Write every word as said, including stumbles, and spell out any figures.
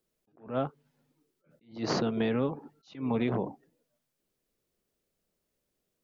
ura igisomero kimuriho